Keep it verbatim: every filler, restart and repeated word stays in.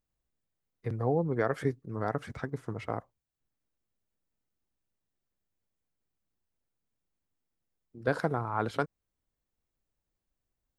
ان هو ما بيعرفش ما بيعرفش يتحكم في مشاعره. دخل علشان